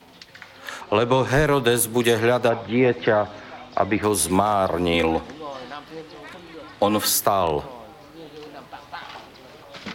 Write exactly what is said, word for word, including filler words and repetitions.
Lebo Herodes bude hľadať dieťa, aby ho zmárnil. On vstal